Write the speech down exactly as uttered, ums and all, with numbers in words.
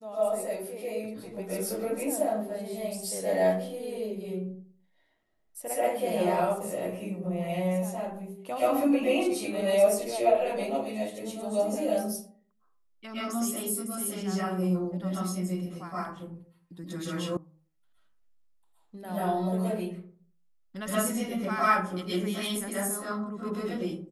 Nossa, eu fiquei, eu super pensando, falei, gente, será que. Será que é real? Será que não é? Sabe? Que é um filme bem antigo, né? Eu assisti, eu era bem novinha, acho que eu tinha uns onze anos. Eu Eu não não sei sei se se você você já já leu leu mil novecentos e oitenta e quatro, do do George George Orwell. Não, Não, nunca li. mil novecentos e oitenta e quatro, ele foi a inspiração para o B B B.